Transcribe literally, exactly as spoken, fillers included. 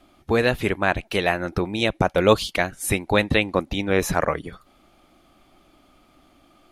puede afirmar que la anatomía patológica se encuentra en continuo desarrollo.